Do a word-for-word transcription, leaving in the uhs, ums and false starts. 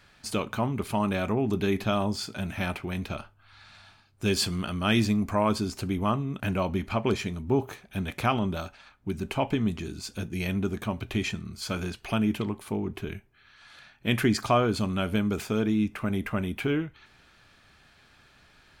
dot com to find out all the details and how to enter. There's some amazing prizes to be won, and I'll be publishing a book and a calendar with the top images at the end of the competition, so there's plenty to look forward to. Entries close on November thirtieth, twenty twenty-two,